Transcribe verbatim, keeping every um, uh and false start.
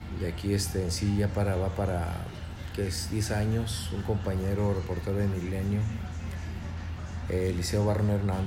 De aquí este, en sí ya para, va para, que es diez años, un compañero reportero de Milenio, eh, Eliseo Barno Hernández.